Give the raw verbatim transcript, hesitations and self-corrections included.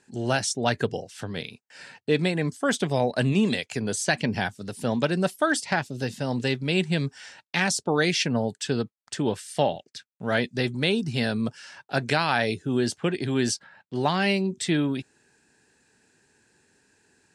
less likable for me. It made him, first of all, anemic in the second half of the film, but in the first half of the film, they've made him aspirational to the to a fault, right? They've made him a guy who is put who is lying to